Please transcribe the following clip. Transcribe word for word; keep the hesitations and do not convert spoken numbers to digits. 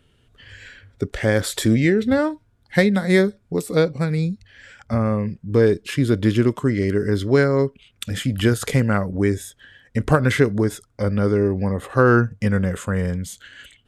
the past two years now. Hey, Naya, what's up, honey? Um, but she's a digital creator as well. And she just came out with, in partnership with another one of her internet friends,